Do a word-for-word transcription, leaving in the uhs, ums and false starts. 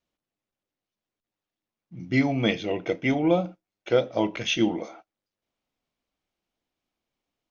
Viu més el que piula que el que xiula.